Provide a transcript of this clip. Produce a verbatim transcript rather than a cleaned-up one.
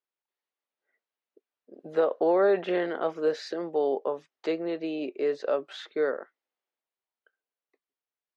The origin of the symbol of dignity is obscure.